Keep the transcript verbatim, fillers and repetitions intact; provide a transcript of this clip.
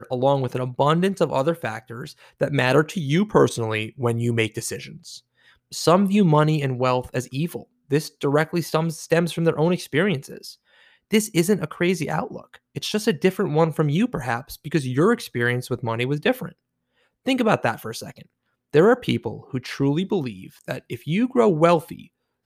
along with an abundance of other factors that matter to you personally when you make decisions. Some view money and wealth as evil. This directly stems from their own experiences. This isn't a crazy outlook. It's just a different one from you, perhaps, because your experience with money was different. Think about that for a second. There are people who truly believe that if you grow wealthy,